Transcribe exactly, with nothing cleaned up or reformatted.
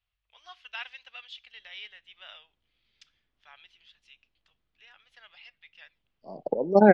والله افرض عارف انت بقى مشاكل العيلة دي بقى و... فعمتي مش هتيجي. طب ليه يا عمتي؟ انا بحبك يعني. آه، والله